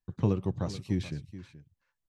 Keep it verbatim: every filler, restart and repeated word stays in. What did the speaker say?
for political prosecution.